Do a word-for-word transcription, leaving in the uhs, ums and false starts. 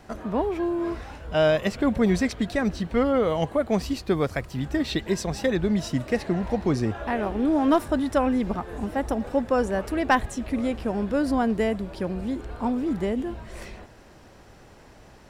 Bonjour. Euh, est-ce que vous pouvez nous expliquer un petit peu en quoi consiste votre activité chez Essentiel et Domicile? Qu'est-ce que vous proposez? Alors nous, on offre du temps libre. En fait, on propose à tous les particuliers qui ont besoin d'aide ou qui ont envie d'aide